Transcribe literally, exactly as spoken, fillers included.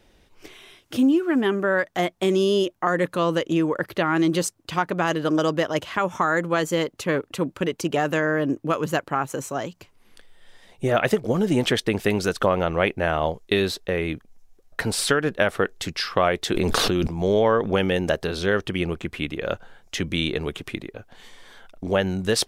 Can you remember uh, any article that you worked on and just talk about it a little bit? Like, how hard was it to, to put it together, and what was that process like? Yeah, I think one of the interesting things that's going on right now is a concerted effort to try to include more women that deserve to be in Wikipedia to be in Wikipedia. When this